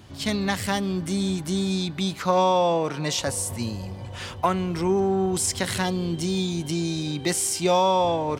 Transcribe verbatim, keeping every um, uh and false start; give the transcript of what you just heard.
که نخندیدی بیکار نشستیم، آن روز که خندیدی بسیار